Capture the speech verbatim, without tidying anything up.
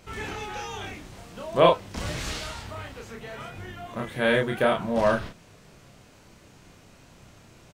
Well. Okay, we got more.